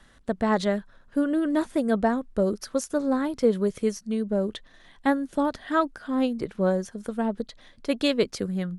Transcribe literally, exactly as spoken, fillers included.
The Badger, who knew nothing about boats, was delighted with his new boat, and thought how kind it was of the Rabbit to give it to him.